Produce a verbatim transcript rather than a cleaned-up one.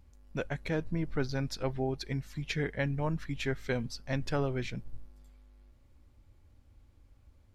The Academy presents awards in feature and non-feature films and television.